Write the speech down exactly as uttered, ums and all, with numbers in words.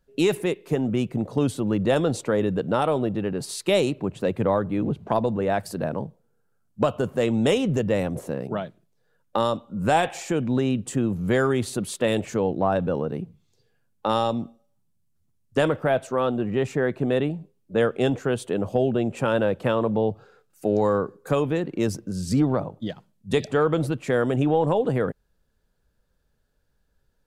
if it can be conclusively demonstrated that not only did it escape, which they could argue was probably accidental, but that they made the damn thing, right. um, that should lead to very substantial liability. Um, Democrats run the Judiciary Committee. Their interest in holding China accountable for COVID is zero. Yeah. Dick yeah. Durbin's the chairman. He won't hold a hearing.